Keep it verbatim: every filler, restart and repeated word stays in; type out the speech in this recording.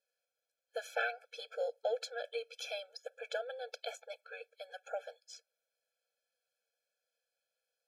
The Fang people ultimately became the predominant ethnic group in the province.